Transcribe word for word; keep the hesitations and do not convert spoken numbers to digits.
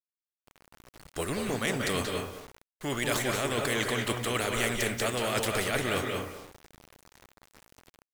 Por un momento, hubiera jurado que el conductor había intentado atropellarlo.